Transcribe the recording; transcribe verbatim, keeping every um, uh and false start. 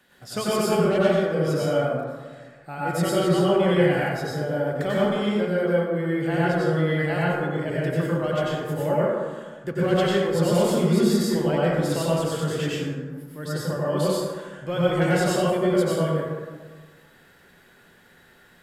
So, so, so the budget was, uh, uh, it's, so it's one year and a half. So the, the company that, that we had was a year and a half, but we had a different project before. The project was also using SQLite, because SOLID was first issue, first and foremost, but we had some software that was